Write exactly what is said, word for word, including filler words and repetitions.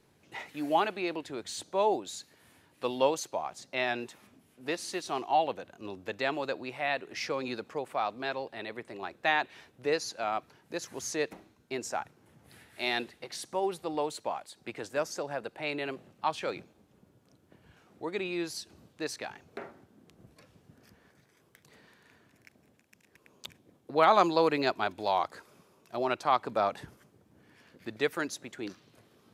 you want to be able to expose the low spots, and this sits on all of it. And the demo that we had showing you the profiled metal and everything like that, this, uh, this will sit inside and expose the low spots because they'll still have the paint in them. I'll show you. We're going to use this guy. While I'm loading up my block, I want to talk about the difference between